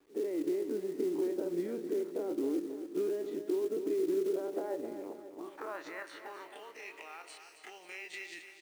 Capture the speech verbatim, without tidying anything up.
trezentos e cinquenta mil espectadores durante todo o período da tarde. Os projetos foram contemplados por meio de